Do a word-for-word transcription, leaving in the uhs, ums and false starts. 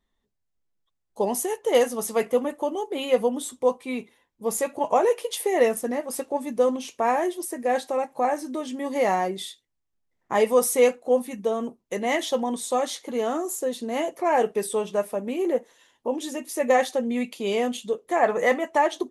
Com certeza, você vai ter uma economia. Vamos supor que você. co- Olha que diferença, né? Você convidando os pais, você gasta lá quase dois mil reais. Aí você convidando, né? Chamando só as crianças, né? Claro, pessoas da família. Vamos dizer que você gasta mil e quinhentos. do- Cara, é metade do